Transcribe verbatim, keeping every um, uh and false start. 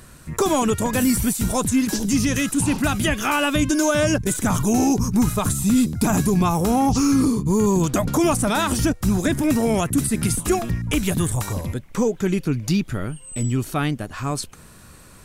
Comment notre organisme s'y prend-il pour digérer tous ces plats bien gras la veille de Noël? Escargot, moules farcies, dindon marron... Oh, dans Comment ça marche? Nous répondrons à toutes ces questions et bien d'autres encore. But poke a little deeper and you'll find that house...